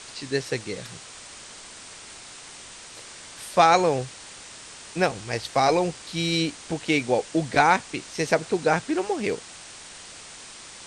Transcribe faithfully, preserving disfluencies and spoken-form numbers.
dessa guerra. Falam... Não, mas falam que... Porque igual, o Garp... Você sabe que o Garp não morreu.